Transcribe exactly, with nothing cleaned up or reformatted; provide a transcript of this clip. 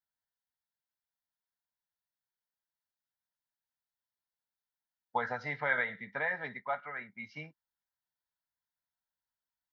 Pues así fue, veintitrés, veinticuatro, veinticinco.